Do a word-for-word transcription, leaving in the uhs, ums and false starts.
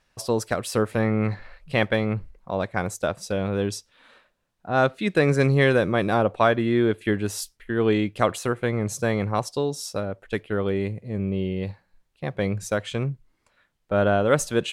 hostels, couch surfing, camping, all that kind of stuff. So there's a few things in here that might not apply to you if you're just purely couch surfing and staying in hostels, uh, particularly in the camping section. But uh, the rest of it